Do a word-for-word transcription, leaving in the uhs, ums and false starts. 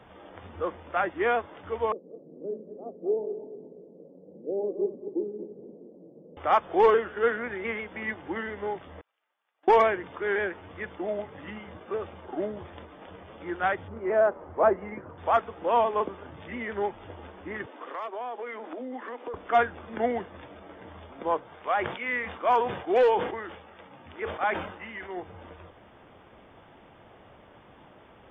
Достоевского может быть такой же жребий вынут. Горькая седубица Русь, и на дне своих подвалов сгину, и в кровавые лужи поскользнусь, но своей Голгофы не покину.